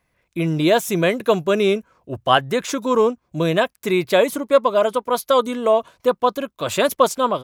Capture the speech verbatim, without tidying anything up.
India cement कंपनीन उपाध्यक्ष करून म्हयन्याक त्रेचाळीस रुपया पगाराचो प्रस्ताव दिल्लो तें पत्र कशेंच पचना म्हाका.